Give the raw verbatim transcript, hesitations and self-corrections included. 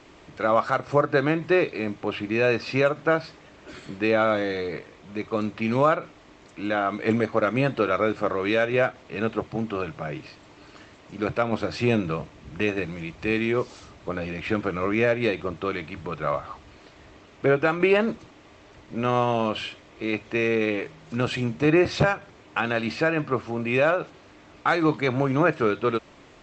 trabajar fuertemente en posibilidades ciertas de, eh, de continuar la, el mejoramiento de la red ferroviaria en otros puntos del país. Y lo estamos haciendo desde el Ministerio, con la Dirección Ferroviaria y con todo el equipo de trabajo. Pero también nos, este, nos interesa analizar en profundidad algo que es muy nuestro de todos los